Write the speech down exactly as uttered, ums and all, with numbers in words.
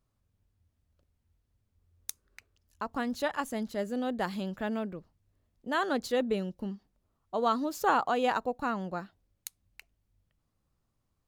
Akwankyerɛ asɛnkyerɛdze no da ahenka no do. N'ano kyerɛ benkum. Ɔwɔ ahosu a ɔyɛ akokɔ angua.